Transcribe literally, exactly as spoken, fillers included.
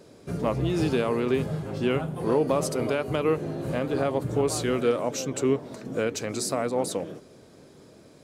Not easy, they are really here robust in that matter, and you have of course here the option to uh, change the size also.